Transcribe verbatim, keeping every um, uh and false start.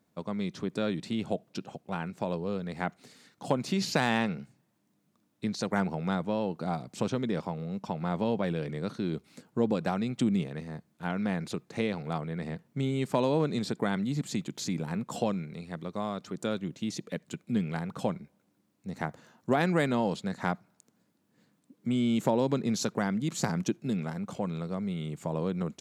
แล้วก็มี Twitter อยู่ที่ หกจุดหก ล้าน follower นะครับคนที่แซง Instagram ของ Marvel กับโซเชียลมีเดียของของ Marvel ไปเลยเนี่ยก็คือ Robert Downing จูเนียร์ นะฮะ Iron Man สุดเท่ของเราเนี่ยนะฮะมี follower บน Instagram ยี่สิบสี่จุดสี่ ล้านคนนะครับแล้วก็ Twitter อยู่ที่ สิบเอ็ดจุดหนึ่ง ล้านคนนะครับ Ryan Reynolds นะครับมี follower บน Instagram ยี่สิบสามจุดหนึ่ง ล้านคนแล้วก็มี follower